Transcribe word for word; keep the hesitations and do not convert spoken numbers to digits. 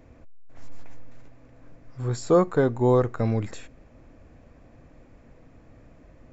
высокая горка мультфильм